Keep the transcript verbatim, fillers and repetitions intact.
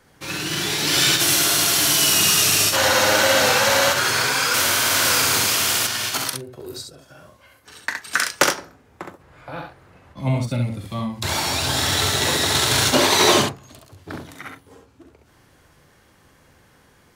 Let me pull this stuff out. Hot. Almost done with the foam.